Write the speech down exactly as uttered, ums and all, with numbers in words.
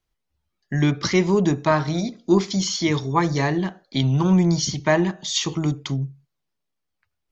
Le prévôt de Paris, officier royal et non municipal sur le tout.